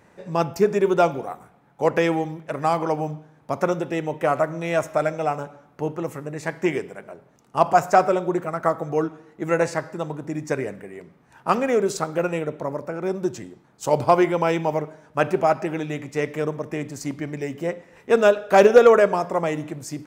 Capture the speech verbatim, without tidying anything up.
മധ്യ തിരുവിതാംകൂറാണ്. കോട്ടയവും എറണാകുളവും പത്തനംതിട്ടയും ഒക്കെ അടങ്ങിയ സ്ഥലങ്ങളാണ് പോപ്പുലർ ഫ്രണ്ടിൻ്റെ ശക്തി കേന്ദ്രങ്ങൾ. ആ പശ്ചാത്തലം കൂടി കണക്കാക്കുമ്പോൾ ഇവരുടെ ശക്തി നമുക്ക് തിരിച്ചറിയാൻ കഴിയും. അങ്ങനെ ഒരു സംഘടനയുടെ പ്രവർത്തകർ എന്ത് ചെയ്യും? സ്വാഭാവികമായും അവർ മറ്റ് പാർട്ടികളിലേക്ക് ചേക്കേറും, പ്രത്യേകിച്ച് സി പി എമ്മിലേക്ക്. എന്നാൽ കരുതലോടെ മാത്രമായിരിക്കും സി